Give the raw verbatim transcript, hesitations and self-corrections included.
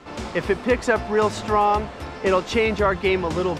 If it picks up real strong, it'll change our game a little